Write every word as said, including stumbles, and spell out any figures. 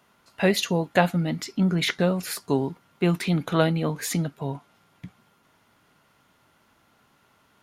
Post-war government English girls' school built in colonial Singapore.